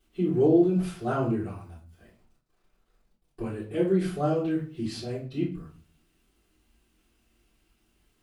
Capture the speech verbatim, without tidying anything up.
He rolled and floundered on that thing. But at every flounder, he sank deeper.